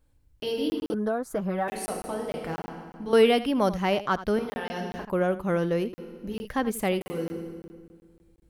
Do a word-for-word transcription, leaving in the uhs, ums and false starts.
এদিন সুন্দৰ চেহেৰাৰ চফল ডেকা বৈৰাগী মধাই আতৈ নাৰায়ণ ঠাকুৰৰ ঘৰলৈ ভিক্ষা বিচাৰি গল